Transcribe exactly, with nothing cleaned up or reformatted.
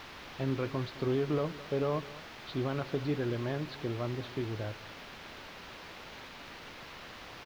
en reconstruir-lo, però s'hi van afegir elements que el van desfigurar.